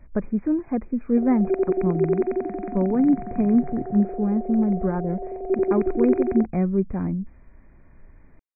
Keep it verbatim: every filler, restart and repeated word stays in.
but he soon had his revenge upon me, for when it came to influencing my brother, he outweighed me every time.